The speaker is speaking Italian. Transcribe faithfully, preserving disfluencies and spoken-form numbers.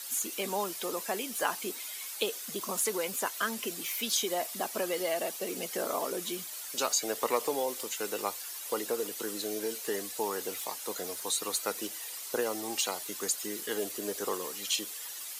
sì, e molto localizzati e di conseguenza anche difficile da prevedere per i meteorologi. Già, se ne è parlato molto, cioè della qualità delle previsioni del tempo e del fatto che non fossero stati preannunciati questi eventi meteorologici.